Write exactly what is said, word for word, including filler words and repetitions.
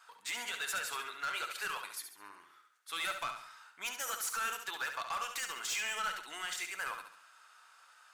神社でさえそういう波が来てるわけですよ、うん、それやっぱみんなが使えるってことはやっぱある程度の収入がないと運営していけないわけだ。